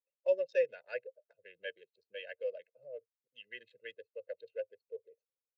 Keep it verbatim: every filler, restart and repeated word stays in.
Although saying that, I go I mean, maybe it's just me, I go like, "Oh, you really should read this book. I've just read this book. It's